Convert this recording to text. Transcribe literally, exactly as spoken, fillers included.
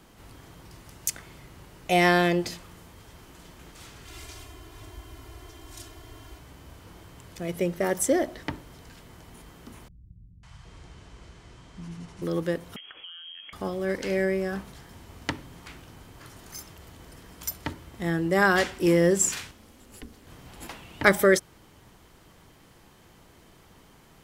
And I think that's it. A little bit collar area. And that is our first